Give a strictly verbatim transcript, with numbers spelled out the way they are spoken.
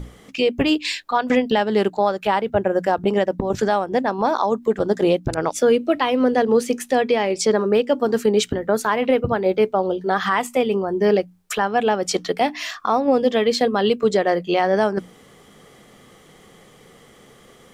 எப்படி confident level இருக்கும் அதை கேரி பண்றதுக்கு அப்படிங்கறத பொறுத்து தான் வந்து நம்ம அவுட்புட் வந்து கிரியேட் பண்ணணும். ஸோ இப்போ டைம் வந்து ஆல்மோஸ்ட் சிக்ஸ் தேர்ட்டி ஆயிடுச்சு. நம்ம மேக்கப் வந்து ஃபினிஷ் பண்ணிட்டோம். சாரி ட்ரைப் பண்ணிட்டு இப்போ அவங்களுக்கு நான் ஹேர் ஸ்டைலிங் வந்து லைக் ஃப்ளவர்லாம் வச்சுட்டு இருக்கேன். அவங்க வந்து ட்ரெடிஷனல் மல்லிப்பூ ஜடை இருக்கு இல்லையா, அதை தான் வந்து